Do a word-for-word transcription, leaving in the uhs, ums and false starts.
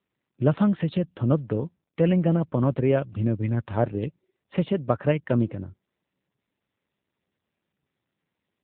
ᱞᱟᱯᱷᱟᱝ ᱥᱮᱪᱮᱫ ᱛᱷᱚᱱᱚᱛ ᱫᱚ ᱛᱮᱞᱮᱝᱜᱟᱱᱟ ᱯᱚᱱᱚᱛ ᱨᱮᱭᱟᱜ ᱵᱷᱤᱱᱟᱹ ᱵᱷᱤᱱᱟᱹ ᱴᱷᱟᱶ ᱨᱮ ᱥᱮᱪᱮᱫ ᱵᱟᱠᱷᱨᱟᱭ ᱠᱟᱹᱢᱤ ᱠᱟᱱᱟ।